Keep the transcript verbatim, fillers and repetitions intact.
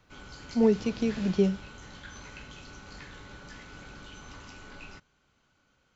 мультики где